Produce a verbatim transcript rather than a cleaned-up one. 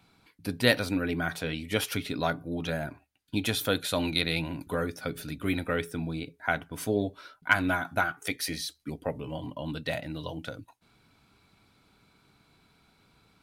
The debt doesn't really matter. You just treat it like war debt. You just focus on getting growth, hopefully greener growth than we had before, and that that fixes your problem on, on the debt in the long term.